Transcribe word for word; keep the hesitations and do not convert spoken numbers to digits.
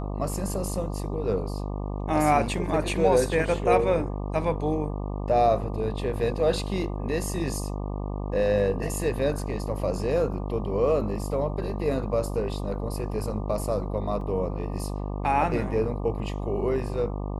uma sensação de segurança. Ah, assim, a atmosfera tava, tava boa. Tava durante o evento. Eu acho que nesses, é, nesses eventos que eles estão fazendo todo ano, eles estão aprendendo bastante, né? Com certeza ano passado com a Madonna, eles ah, aprenderam não. um pouco de coisa.